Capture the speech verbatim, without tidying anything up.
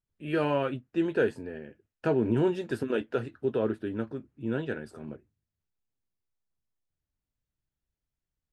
いやー、行ってみたいですね。多分日本人ってそんな行ったことある人いなく、いないんじゃないですか、あんまり。